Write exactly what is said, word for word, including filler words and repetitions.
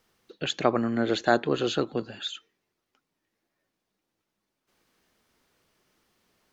Es troben unes estàtues assegudes.